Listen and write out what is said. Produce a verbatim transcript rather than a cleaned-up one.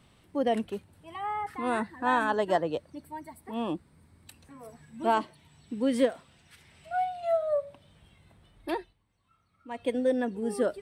దానికి అలాగే అలాగే రా బూజు మా కింద ఉన్న బూజు